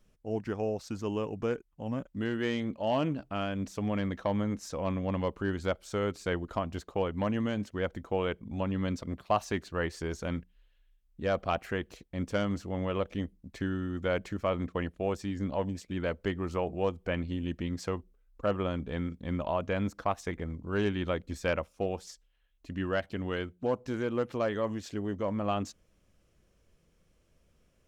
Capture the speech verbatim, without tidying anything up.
hold your horses a little bit on it. Moving on, and someone in the comments on one of our previous episodes say we can't just call it monuments, we have to call it monuments and classics races. And yeah, Patrick, in terms when we're looking to the two thousand twenty-four season, obviously their big result was Ben Healy being so prevalent in, in the Ardennes Classic and really, like you said, a force to be reckoned with. What does it look like? Obviously, we've got Milan